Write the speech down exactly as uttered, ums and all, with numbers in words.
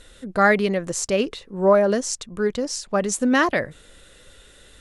Guardian of the state, royalist, Brutus, what is the matter?